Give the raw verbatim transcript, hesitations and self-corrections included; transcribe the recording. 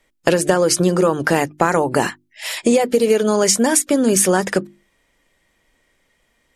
— раздалось негромко от порога. Я перевернулась на спину и сладко